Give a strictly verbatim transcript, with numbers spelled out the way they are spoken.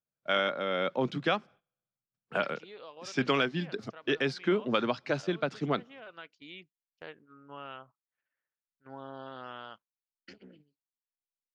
Euh, euh, en tout cas, euh, c'est dans la ville. De... Enfin, est-ce qu'on va devoir casser le patrimoine?